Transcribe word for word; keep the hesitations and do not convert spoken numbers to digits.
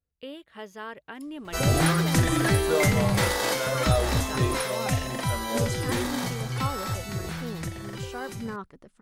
एक हजार अन्य मंडलियों